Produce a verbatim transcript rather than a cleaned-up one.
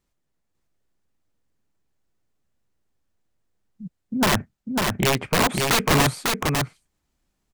É, é. E aí, tipo, é um ciclo, é um ciclo, né?